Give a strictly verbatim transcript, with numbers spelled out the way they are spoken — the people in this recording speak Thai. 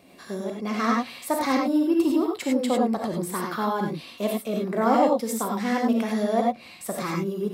เฮิร์ตซ์นะคะสถานีวิทยุชุมชนปฐมสาคร เอฟ เอ็ม หนึ่งร้อยหกจุดสองห้า เมกะเฮิรตซ์สถานี